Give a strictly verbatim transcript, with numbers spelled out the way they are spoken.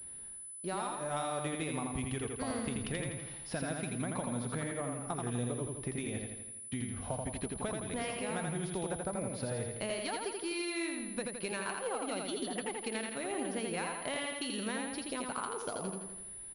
Ja. ja, det är ju det man bygger upp allting kring. Sen när filmen kommer så kan ju de aldrig leva upp till det du har byggt upp själv. Liksom. Nej, ja. Men hur står detta mot sig? Eh, jag tycker ju böckerna, jag, jag gillade böckerna, det får jag ändå säga. Eh, filmen tycker jag inte alls om.